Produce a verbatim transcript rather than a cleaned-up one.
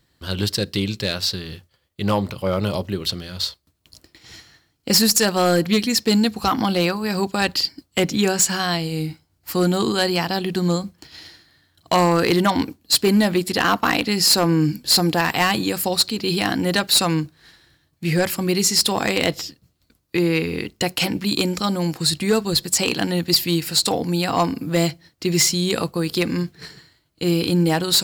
havde lyst til at dele deres øh, enormt rørende oplevelser med os. Jeg synes, det har været et virkelig spændende program at lave. Jeg håber, at, at I også har øh, fået noget ud af det, jer der har lyttet med. Og et enormt spændende og vigtigt arbejde, som, som der er i at forske i det her. Netop som vi hørte fra Mettes historie, at øh, der kan blive ændret nogle procedurer på hospitalerne, hvis vi forstår mere om, hvad det vil sige at gå igennem øh, en nærdøds